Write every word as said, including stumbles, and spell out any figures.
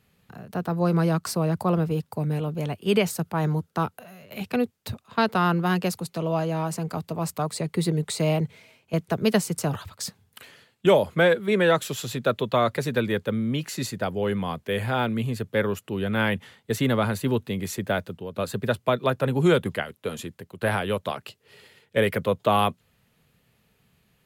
tätä voimajaksoa ja kolme viikkoa meillä on vielä edessäpäin, mutta ehkä nyt haetaan vähän keskustelua ja sen kautta vastauksia kysymykseen, että mitä sitten seuraavaksi? Joo, me viime jaksossa sitä tota, käsiteltiin, että miksi sitä voimaa tehdään, mihin se perustuu ja näin. Ja siinä vähän sivuttiinkin sitä, että tuota, se pitäisi laittaa niinku hyötykäyttöön sitten, kun tehdään jotakin. Eli tota,